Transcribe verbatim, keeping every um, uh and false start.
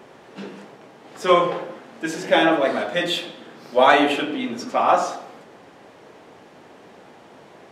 So this is kind of like my pitch, why you should be in this class.